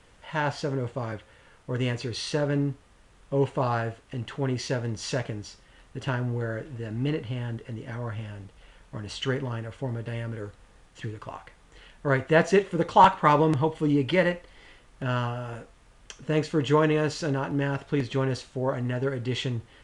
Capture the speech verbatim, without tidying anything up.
past seven oh five, or the answer is seven oh five and twenty-seven seconds, the time where the minute hand and the hour hand are in a straight line or form a diameter through the clock. All right, that's it for the clock problem. Hopefully you get it. Uh, thanks for joining us on Not in Math. Please join us for another edition